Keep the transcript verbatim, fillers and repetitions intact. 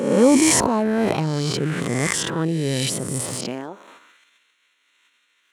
will be Squire Ellington for the next twenty years, said Missus Dale.